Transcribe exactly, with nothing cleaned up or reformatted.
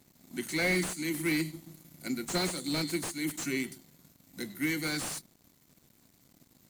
declaring slavery and the transatlantic slave trade the gravest